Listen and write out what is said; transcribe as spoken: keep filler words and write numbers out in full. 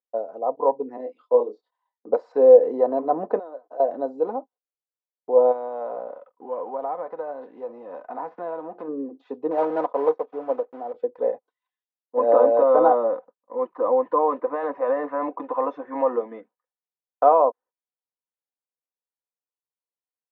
ألعاب رعب نهائي خالص. بس يعني أنا ممكن أ أنزّلها و و وألعبها كده يعني أنا حاسس إن هي ممكن تشدّني أوي إن أنا أخلّصها في يوم والّا اتنين على فكرة يعني. وأنت أنت آآ فأنا وأنت وأنت آه، وأنت فعلًا فعليًا فعلًا ممكن تخلّصه في يوم والّا يومين. آه.